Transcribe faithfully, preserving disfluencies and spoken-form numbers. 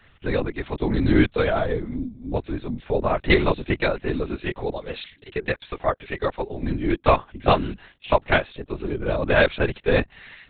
Så jeg hadde ikke fått ungen ut, og jeg måtte liksom få det her til, og så fikk jeg det til, og så sier kona mi, ikke depp så fælt, du fikk i hvert fall ungen ut da, ikke sant? Slapp keisersnitt og så videre, og det er jo så riktig.